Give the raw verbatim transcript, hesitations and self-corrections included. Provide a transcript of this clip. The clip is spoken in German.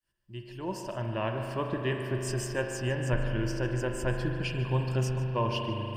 Die Klosteranlage folgte dem für Zisterzienserklöster dieser Zeit typischen Grundriss und Baustil.